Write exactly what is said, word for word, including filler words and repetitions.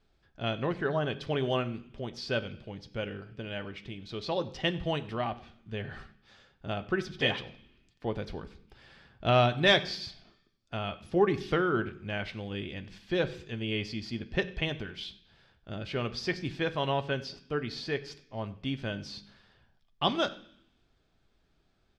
Uh, North Carolina at twenty-one point seven points better than an average team. So a solid ten-point drop there. Uh, pretty substantial yeah. for what that's worth. Uh, next, uh, forty-third nationally and fifth in the A C C, the Pitt Panthers. Uh, showing up sixty-fifth on offense, thirty-sixth on defense. I'm gonna